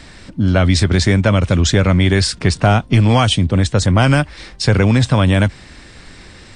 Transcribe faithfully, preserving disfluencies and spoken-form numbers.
La vicepresidenta Marta Lucía Ramírez, que está en Washington esta semana, se reúne esta mañana